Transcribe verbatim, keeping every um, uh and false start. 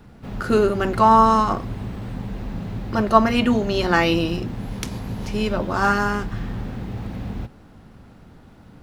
คือมันก็มันก็ไม่ได้ดูมีอะไรที่แบบว่า